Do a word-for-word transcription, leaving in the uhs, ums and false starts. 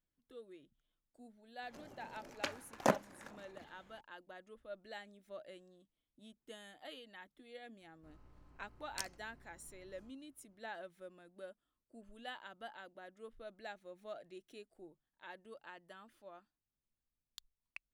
towoe. Kuŋu la ɖo ta aƒlawu si ke didime le abe agbadroƒe blaenyi-vɔ-enyi yi te eye nàtoe ɖe miame. Akpɔ adanka se le miniti blaeve megbe. Kuŋu la abe agbadroƒe blaeve-vɔ-ɖekɛ ko aɖo adanfɔa.